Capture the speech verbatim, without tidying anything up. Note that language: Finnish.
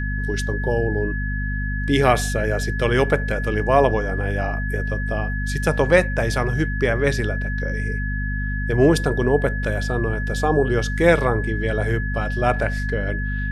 puiston koulun pihassa ja sitten oli opettajat oli valvojana ja, ja tota, sitten satoi vettä, ei saanut hyppiä vesilätäköihin. Ja muistan, kun opettaja sanoi, että Samuli, jos kerrankin vielä hyppäät lätäkköön,